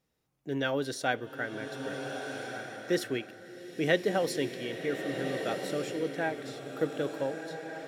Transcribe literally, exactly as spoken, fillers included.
And that was a cybercrime expert. This week, we head to Helsinki and hear from him about social attacks, crypto cults,